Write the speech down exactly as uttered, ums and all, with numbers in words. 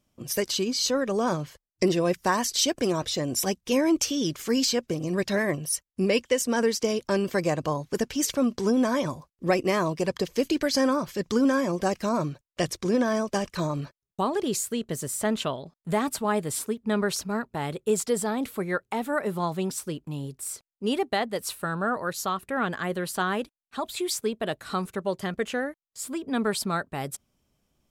that she's sure to love. Enjoy fast shipping options like guaranteed free shipping and returns. Make this Mother's Day unforgettable with a piece from Blue Nile. Right now, get up to fifty percent off at blue nile dot com. That's blue nile dot com. Quality sleep is essential. That's why the Sleep Number Smart Bed is designed for your ever-evolving sleep needs. Need a bed that's firmer or softer on either side? Helps you sleep at a comfortable temperature? Sleep Number Smart Beds